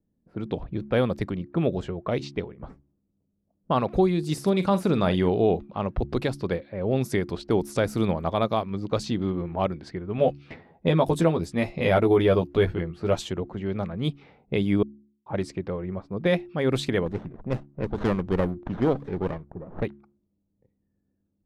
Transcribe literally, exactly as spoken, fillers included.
するといったようなテクニックもご紹介しております。まあ、あのこういう実装に関する内容をあのポッドキャストで音声としてお伝えするのはなかなか難しい部分もあるんですけれども、えー、まあこちらもですね、アルゴリア .fm スラッシュろくじゅうななに ユーアールエル を貼り付けておりますので、まあ、よろしければぜひですね、こちらのブログ記事をご覧ください。